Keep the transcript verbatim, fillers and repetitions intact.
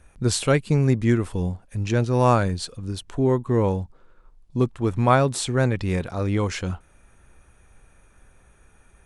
The strikingly beautiful and gentle eyes of this poor girl looked with mild serenity at Alyosha.